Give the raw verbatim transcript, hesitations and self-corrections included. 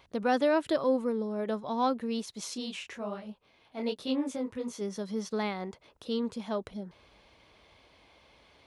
The brother of the overlord of all Greece besieged Troy, and the kings and princes of his land came to help him.